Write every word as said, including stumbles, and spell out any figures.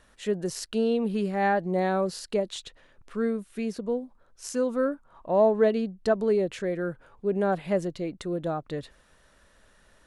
Should the scheme he had now sketched prove feasible, Silver, already doubly a traitor, would not hesitate to adopt it.